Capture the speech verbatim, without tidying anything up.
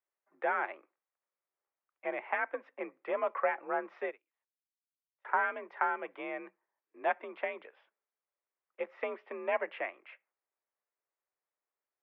dying. And it happens in Democrat-run cities. Time and time again, nothing changes. It seems to never change.